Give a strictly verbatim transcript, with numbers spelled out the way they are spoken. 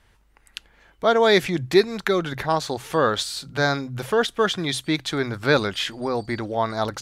By the way, if you didn't go to the castle first, then the first person you speak to in the village will be the one Alex